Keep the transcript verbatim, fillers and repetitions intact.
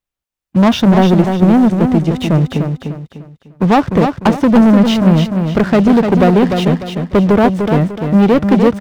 Маше нравились смены с этой девчонкой. Вахты, особенно ночные, проходили куда легче, под дурацкие, нередко детские